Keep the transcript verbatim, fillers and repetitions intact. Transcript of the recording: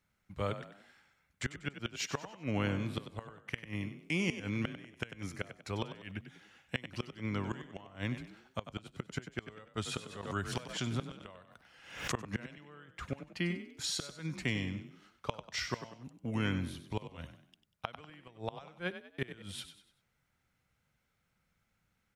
But due to the strong winds of Hurricane Ian, many things got delayed, including the rewind of this particular episode of Reflections in the Dark from January twenty seventeen called Strong Winds Blowing. I believe a lot of it is